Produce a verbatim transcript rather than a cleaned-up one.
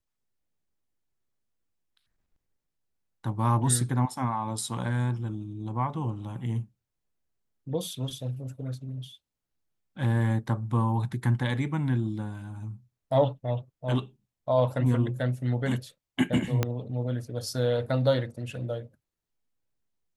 طب هبص مم. كده مثلا على السؤال اللي بعده ولا ايه؟ بص بص على مشكلة يا سيدي، بص. آه طب وقت كان تقريبا ال أهو أهو أهو. ال أه كان في ال... يلا. كان في الموبيليتي. كان في الموبيليتي بس آه، كان دايركت مش اندايركت.